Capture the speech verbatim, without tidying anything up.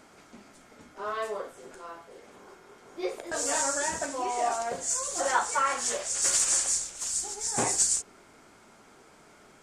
I want some coffee. This is not a wrap and about five years.